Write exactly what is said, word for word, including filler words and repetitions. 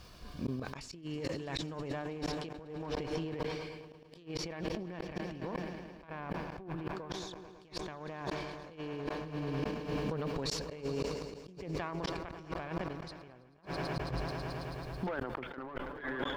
así las novedades que podemos decir que serán un atractivo para públicos que hasta ahora eh, bueno pues eh, intentábamos que participaran también de esa. Bueno, pues tenemos